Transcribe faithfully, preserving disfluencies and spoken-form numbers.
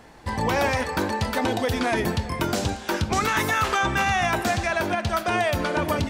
Ouais, comme on peut dire. Mon aïe, ma mère, avec le pétombe, ma la voyez.